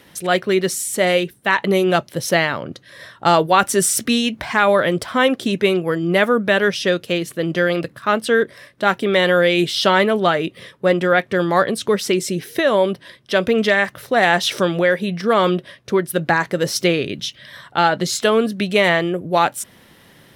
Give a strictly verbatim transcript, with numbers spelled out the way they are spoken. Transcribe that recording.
It's likely to say fattening up the sound. Uh, Watts' speed, power, and timekeeping were never better showcased than during the concert documentary Shine a Light, when director Martin Scorsese filmed Jumping Jack Flash from where he drummed towards the back of the stage. Uh, the Stones began Watts'